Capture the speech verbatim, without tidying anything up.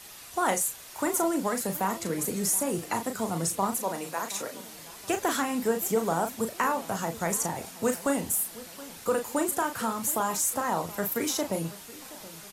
Plus, Quince only works with factories that use safe, ethical, and responsible manufacturing. Get the high-end goods you'll love without the high price tag with Quince. Go to quince dot com slash style for free shipping